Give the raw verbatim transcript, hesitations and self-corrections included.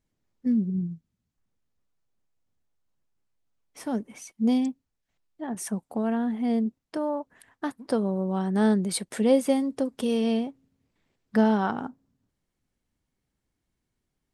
うんうん。そうですね。じゃあそこら辺と、あとは何でしょう、プレゼント系が、